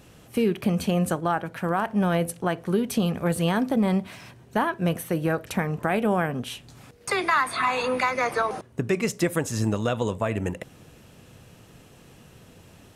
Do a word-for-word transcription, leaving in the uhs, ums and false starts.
Food contains a lot of carotenoids like lutein or zeaxanthin. That makes the yolk turn bright orange. The biggest difference is in the level of vitamin A.